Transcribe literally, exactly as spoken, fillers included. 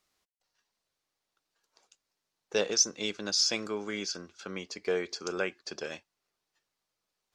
There isn't even a single reason for me to go to the lake today.